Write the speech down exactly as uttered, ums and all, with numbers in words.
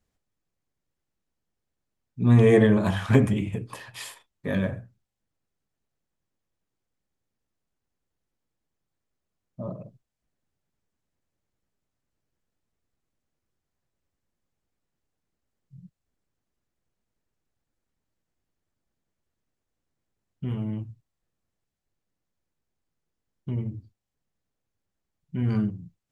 من غير المعلومة ديت. آه، آه، مم، مم، مم.